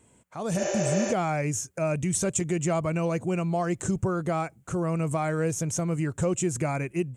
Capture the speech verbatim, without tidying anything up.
How the heck did you guys uh, do such a good job? I know, like, when Amari Cooper got coronavirus and some of your coaches got it, it